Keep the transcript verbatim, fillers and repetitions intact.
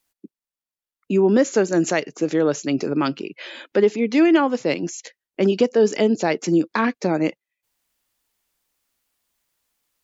you will miss those insights if you're listening to the monkey. But if you're doing all the things and you get those insights and you act on it,